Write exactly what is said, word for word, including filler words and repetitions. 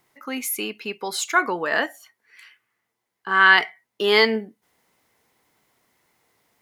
see people struggle with uh, in